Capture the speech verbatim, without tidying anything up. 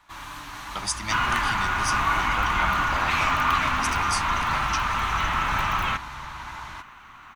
La vestimenta del jinete se encuentra reglamentada en las tradiciones gaucho.